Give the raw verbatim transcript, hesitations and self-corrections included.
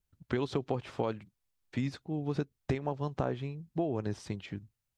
pelo seu portfólio físico, você tem uma vantagem boa nesse sentido.